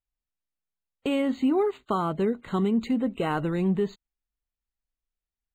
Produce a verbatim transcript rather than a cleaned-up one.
Is your father coming to the gathering this